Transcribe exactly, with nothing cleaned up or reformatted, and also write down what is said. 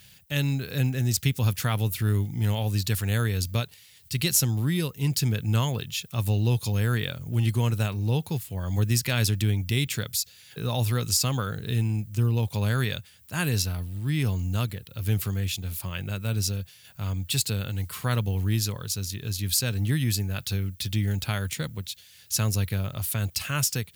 And, and, and these people have traveled through, you know, all these different areas, but to get some real intimate knowledge of a local area, when you go into that local forum where these guys are doing day trips all throughout the summer in their local area, that is a real nugget of information to find. That that is a um, just a, an incredible resource, as you, as you've said, and you're using that to to do your entire trip, which sounds like a, a fantastic